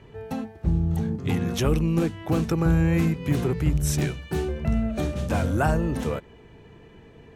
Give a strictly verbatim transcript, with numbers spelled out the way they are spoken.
Il giorno è quanto mai più propizio, dall'alto